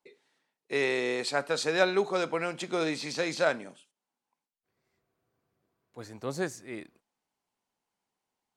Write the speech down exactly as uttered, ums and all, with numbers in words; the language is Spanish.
eh, hasta se da el lujo de poner a un chico de dieciséis años. Pues entonces, eh,